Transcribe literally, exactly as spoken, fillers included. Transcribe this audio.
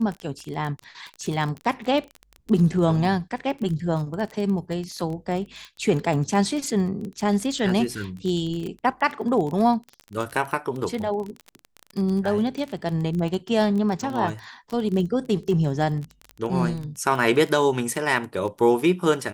mà kiểu chỉ làm chỉ làm cắt ghép bình thường nha, cắt ghép bình thường với cả thêm một cái số cái chuyển cảnh transition transition ấy Transition. thì cắt cắt cũng đủ đúng không? Rồi cáp khắc cũng đủ. Chứ đâu ừ, đâu Đấy, nhất thiết phải cần đến mấy cái kia, nhưng mà đúng chắc là rồi. thôi thì mình cứ tìm tìm hiểu dần. Đúng rồi. Ừ. Sau này biết đâu mình sẽ làm kiểu pro vi ai pi hơn chẳng